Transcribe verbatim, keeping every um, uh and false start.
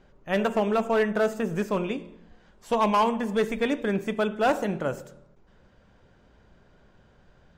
and the formula for interest is this only. So amount is basically principal plus interest.